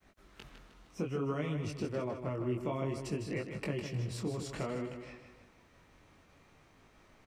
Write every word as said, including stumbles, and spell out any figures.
The deranged developer revised his application source code